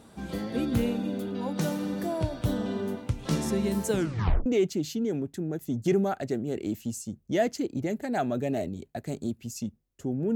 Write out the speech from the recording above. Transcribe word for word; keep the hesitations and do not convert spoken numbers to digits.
da ya ce shine mutum mafi girma a jam'iyyar A P C, ya ce idan kana magana ne akan A P C to mu